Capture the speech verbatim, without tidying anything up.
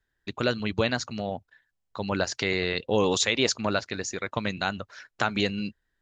películas muy buenas como, como las que, o, o series como las que le estoy recomendando. También